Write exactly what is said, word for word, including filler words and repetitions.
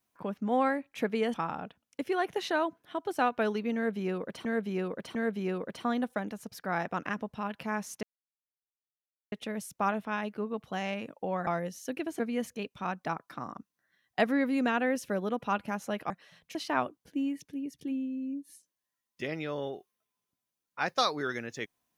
with more Trivia Pod. If you like the show, help us out by leaving a review or ten a review or ten a review or telling a friend to subscribe on Apple Podcasts, Stitcher, Spotify, Google Play, or ours. So give us a trivia escape pod dot com. Every review matters for a little podcast like ours. Just shout, please, please, please. Daniel, I thought we were going to take